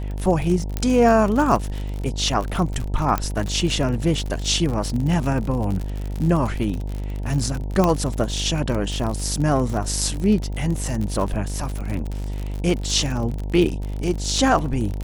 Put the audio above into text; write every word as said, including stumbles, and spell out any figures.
for his dear love. It shall come to pass that she shall wish that she was never born, nor he, and the gods of the shadow shall smell the sweet incense of her suffering. It shall be, it shall be.